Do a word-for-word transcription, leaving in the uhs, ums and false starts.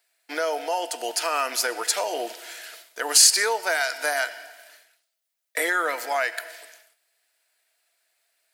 No, multiple times they were told, there was still that that air of like,